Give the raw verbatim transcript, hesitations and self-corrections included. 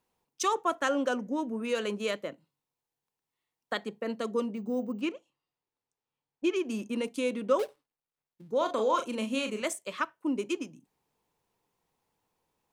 copatal ngal goobu wiyole njiyaten tati pentagon ɗi goobu giri ɗiɗi ɗi ina keedi dow gooto o ina heedi les e hakkunde ɗiɗi ɗi